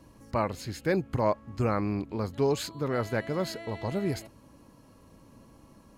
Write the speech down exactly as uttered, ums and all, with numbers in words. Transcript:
persistent, però durant les dues darreres dècades la cosa havia estat